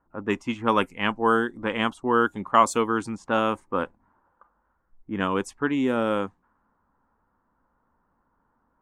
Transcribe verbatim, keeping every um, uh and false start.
Uh, they teach you how like amp work, the amps work and crossovers and stuff. But you know, it's pretty. Uh,